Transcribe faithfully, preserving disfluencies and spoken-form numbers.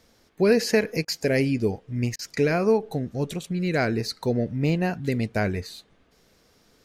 Puede ser extraído mezclado con otros minerales como mena de metales.